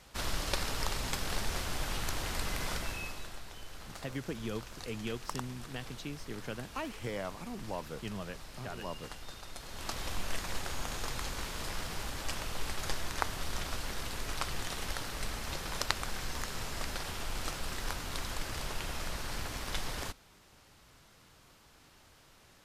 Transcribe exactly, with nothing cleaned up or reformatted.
Have you put yolk, egg yolks in mac and cheese? You ever tried that? I have. I don't love it. You don't love it? Got I don't it. love it.